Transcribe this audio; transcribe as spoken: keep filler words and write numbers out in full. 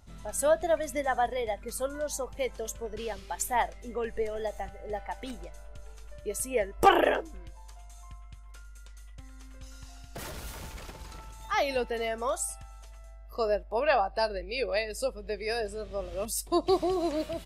Pasó a través de la barrera que solo los objetos podrían pasar y golpeó la, la capilla. Y así el ¡prrrm! Ahí lo tenemos. Joder, pobre avatar de Mew, eh. Eso debió de ser doloroso.